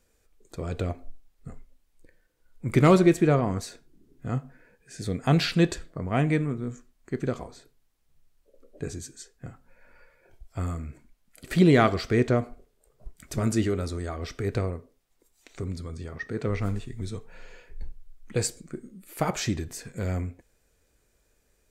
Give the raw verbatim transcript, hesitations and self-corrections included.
und so weiter. Ja. Und genauso geht's wieder raus. Ja, es ist so ein Anschnitt beim Reingehen und geht wieder raus. Das ist es. Ja. Ähm, viele Jahre später, zwanzig oder so Jahre später, fünfundzwanzig Jahre später wahrscheinlich, irgendwie so, lässt, verabschiedet ähm,